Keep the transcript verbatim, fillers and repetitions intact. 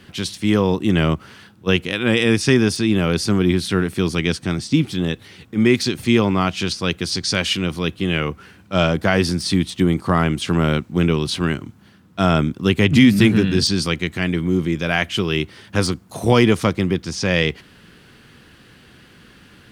just feel, you know, like, and I, I say this, you know, as somebody who sort of feels, I guess, kind of steeped in it, it makes it feel not just like a succession of like, you know, uh, guys in suits doing crimes from a windowless room. Um, like, I do think mm-hmm. that this is like a kind of movie that actually has a, quite a fucking bit to say.